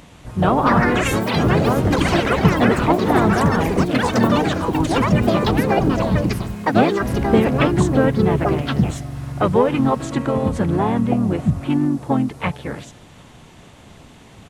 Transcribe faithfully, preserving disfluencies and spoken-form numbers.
No eyes, no buttons, and the compound eye makes them much coarser than the others. Yet they're expert navigators, avoiding obstacles and landing with pinpoint accuracy.